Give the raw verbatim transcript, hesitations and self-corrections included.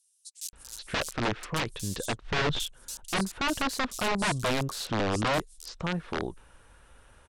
dreadfully frightened at first, and felt as if I were being slowly stifled.